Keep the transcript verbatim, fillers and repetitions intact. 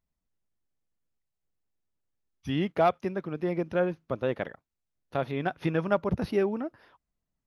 Sí, cada tienda que uno tiene que entrar es pantalla de carga. O sea, si, una- si no es una puerta así de una,